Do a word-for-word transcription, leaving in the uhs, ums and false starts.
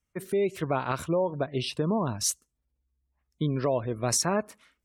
فکر و اخلاق و اجتماع است. این راه وسط